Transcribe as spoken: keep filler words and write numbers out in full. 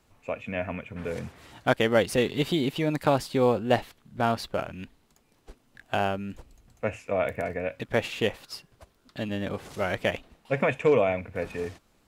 so I actually know how much I'm doing. Okay, right. So if you if you want to cast your left mouse button, um, press. Right, okay, I get it. It press shift, and then it will. Right, okay. Look how much taller I am compared to you.